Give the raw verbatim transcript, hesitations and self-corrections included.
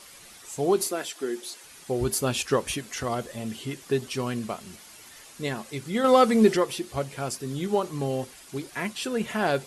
forward slash groups, forward slash dropship tribe, and hit the join button. Now, if you're loving the Dropship Podcast and you want more, we actually have